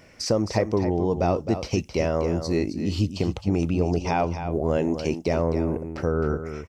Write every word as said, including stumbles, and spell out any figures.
some type of rule about the takedowns. He can maybe only have one takedown per